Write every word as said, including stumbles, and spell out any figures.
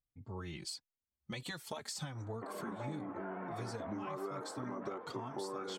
Breeze. Make your flex time work for you. Visit myflexthermal.com slash